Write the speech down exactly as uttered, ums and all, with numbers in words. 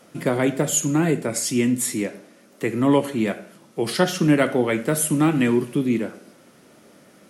gaitasuna eta zientzia, teknologia, osasunerako gaitasuna neurtu dira.